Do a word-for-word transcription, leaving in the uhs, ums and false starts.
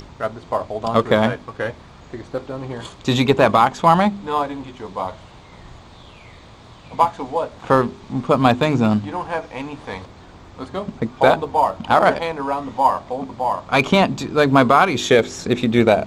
Grab this part. Hold on. Okay. To it. Okay. Take a step down to here. Did you get that box for me? No, I didn't get you a box. A box of what? For putting my things in. You don't have anything. Let's go. Like Hold that? the bar. All Hold right. your hand around the bar. Hold the bar. I can't do, like, my body shifts if you do that.